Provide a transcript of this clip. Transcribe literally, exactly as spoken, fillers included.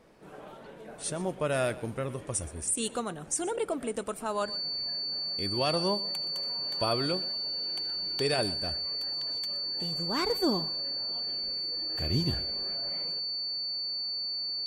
Llamo para comprar dos pasajes. Sí, cómo no. Su nombre completo, por favor. Eduardo Pablo Peralta. ¿Eduardo? Karina.